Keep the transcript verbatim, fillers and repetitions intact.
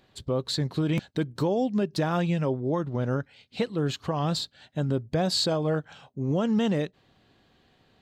books, including the Gold Medallion Award winner Hitler's Cross and the bestseller One Minute